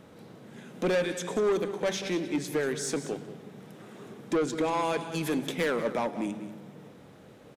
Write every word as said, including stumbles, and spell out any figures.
But at its core, the question is very simple. Does God even care about me?